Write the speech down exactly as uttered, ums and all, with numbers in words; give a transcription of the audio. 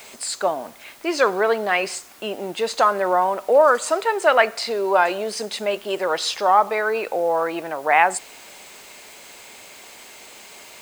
scone. These are really nice eaten just on their own, or sometimes I like to uh, use them to make either a strawberry or even a raspberry.